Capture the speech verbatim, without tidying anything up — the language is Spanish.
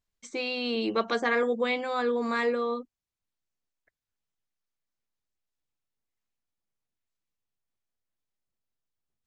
si va a pasar algo bueno, algo malo.